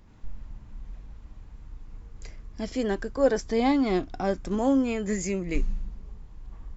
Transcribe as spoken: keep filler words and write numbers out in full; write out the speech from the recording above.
афина какое расстояние от молнии до земли